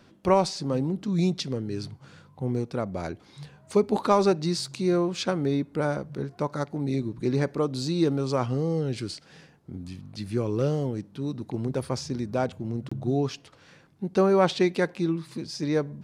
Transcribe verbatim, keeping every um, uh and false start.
próxima e muito íntima mesmo com o meu trabalho. Foi por causa disso que eu chamei para ele tocar comigo, porque ele reproduzia meus arranjos de, de violão e tudo, com muita facilidade, com muito gosto. Então eu achei que aquilo seria